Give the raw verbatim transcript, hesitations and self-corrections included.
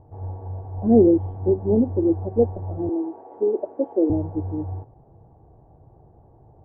Irish is one of the Republic of Ireland's two official languages.